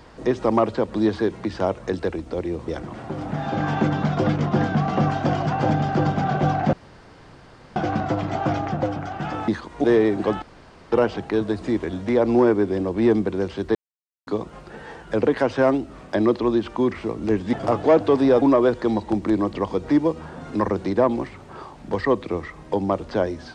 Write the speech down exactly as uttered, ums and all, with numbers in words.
esta marcha pudiese pisar el territorio llano. Y de encontrarse, que es decir, el día nueve de noviembre del setenta y cinco, el rey Hassan, en otro discurso, les dijo: al cuarto día, una vez que hemos cumplido nuestro objetivo, nos retiramos, vosotros os marcháis.